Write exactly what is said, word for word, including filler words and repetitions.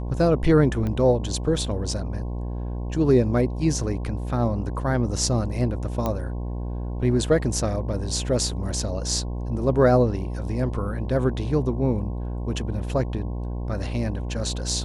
Without appearing to indulge his personal resentment, Julian might easily confound the crime of the son and of the father, but he was reconciled by the distress of Marcellus, and the liberality of the emperor endeavored to heal the wound which had been inflicted by the hand of justice.